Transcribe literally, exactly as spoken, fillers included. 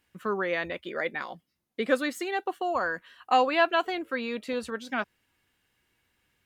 for Rhea and Nikki right now. Because we've seen it before. Oh, we have nothing for you two, so we're just gonna